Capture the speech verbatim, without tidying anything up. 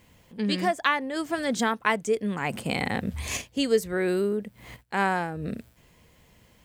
Mm-hmm. Because I knew from the jump I didn't like him. He was rude. Um,